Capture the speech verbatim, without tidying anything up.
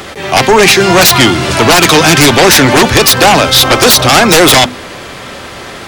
Operation Rescue with the radical anti-abortion group hits Dallas, but this time there's a